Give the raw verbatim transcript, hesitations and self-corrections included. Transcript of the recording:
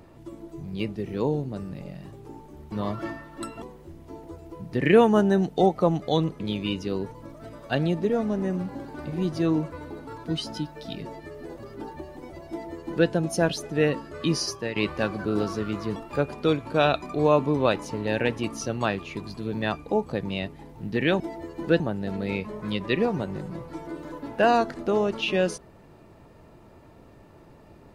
недреманные. Но дреманным оком он не видел, а недреманным видел пустяки. В этом царстве истори так было заведено. Как только у обывателя родится мальчик с двумя оками, дреманным и недреманным, так тотчас